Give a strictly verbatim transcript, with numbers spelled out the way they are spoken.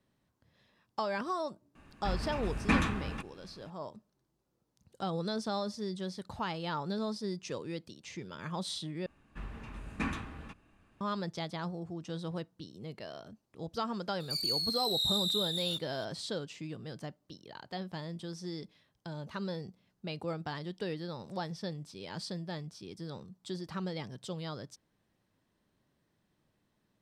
哦，然后呃，像我之前去美国的时候，呃，我那时候是就是快要那时候是九月底去嘛，然后十月，然后他们家家户户就是会比那个，我不知道他们到底有没有比，我不知道我朋友住的那个社区有没有在比啦，但反正就是呃，他们美国人本来就对于这种万圣节啊、圣诞节这种，就是他们两个重要的。